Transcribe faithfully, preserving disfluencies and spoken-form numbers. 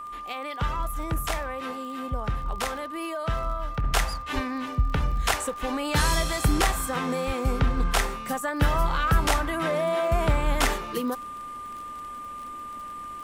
And in all sincerity, Lord, I wanna be yours. Mm. So pull me out of this mess I'm in, cause I know I'm wondering. Leave my